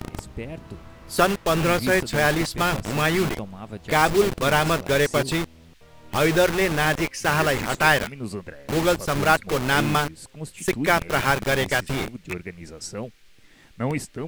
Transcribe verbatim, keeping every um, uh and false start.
सन् पन्ध्र सय छयालिसमा हुमायूँले काबुल बरामद गरेपछि हैदरले नाजिक शाहलाई हटाएर मुगल सम्राटको नाममा सिक्का प्रहार गरेका थिए।